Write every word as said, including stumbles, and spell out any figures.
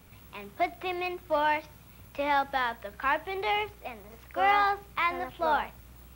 and puts them in force to help out the carpenters and the squirrels and the floors.